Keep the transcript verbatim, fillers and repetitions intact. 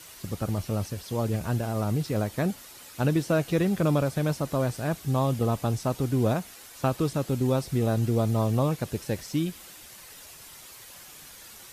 seputar masalah seksual yang Anda alami, silakan Anda bisa kirim ke nomor S M S atau WhatsApp nol delapan satu dua satu satu dua sembilan dua nol nol, ketik seksi